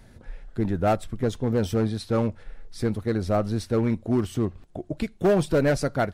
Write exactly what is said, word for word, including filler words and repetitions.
candidatos, porque as convenções estão sendo realizadas, estão em curso. O que consta nessa cartilha?